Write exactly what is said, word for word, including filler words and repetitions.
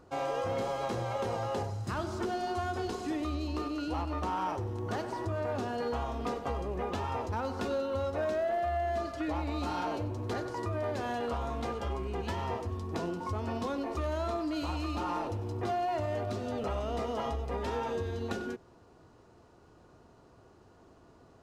House where lovers dream, that's where I long to go. House where lovers dream, that's where I long to be. Won't someone tell me where to love her?